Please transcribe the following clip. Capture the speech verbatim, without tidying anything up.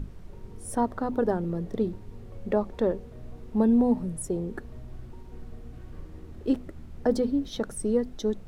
ਸਾਬਕਾ ਪ੍ਰਧਾਨ ਮੰਤਰੀ ਡਾਕਟਰ ਮਨਮੋਹਨ ਸਿੰਘ ਇੱਕ ਅਜਿਹੀ ਸ਼ਖਸੀਅਤ ਜੋ